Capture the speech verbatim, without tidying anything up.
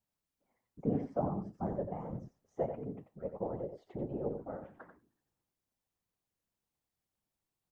These songs are the band's second recorded studio work.